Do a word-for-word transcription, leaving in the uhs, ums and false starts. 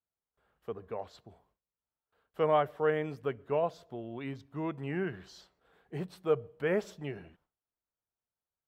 for the gospel. For my friends, the gospel is good news. It's the best news.